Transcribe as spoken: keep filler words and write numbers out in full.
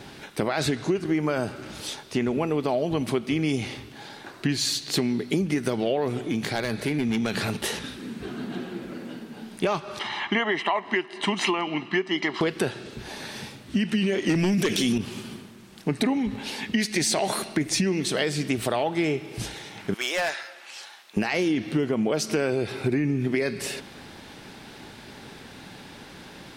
Da war also gut, wie man den einen oder anderen von denen bis zum Ende der Wahl in Quarantäne nehmen kann. Ja, liebe Stadtbierzuzler und Biertägerfalter, ich bin ja immun dagegen. Und darum ist die Sache bzw. die Frage, wer neue Bürgermeisterin wird,